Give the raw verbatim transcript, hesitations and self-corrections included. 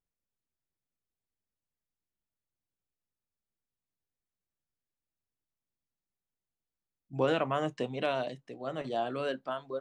Bueno, hermano, este, mira, este, bueno, ya lo del pan, bueno.